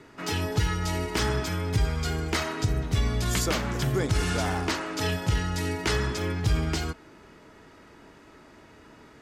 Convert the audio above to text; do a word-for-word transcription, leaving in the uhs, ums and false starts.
Something to think about.